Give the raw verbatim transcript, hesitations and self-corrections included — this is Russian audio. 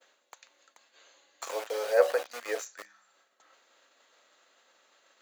крутой рэп от невесты